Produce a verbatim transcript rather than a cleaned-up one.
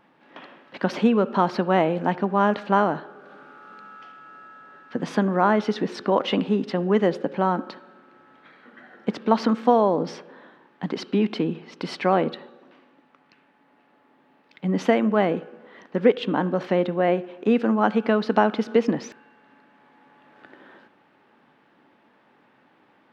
because he will pass away like a wild flower. For the sun rises with scorching heat and withers the plant. Its blossom falls, and its beauty is destroyed. In the same way, the rich man will fade away even while he goes about his business.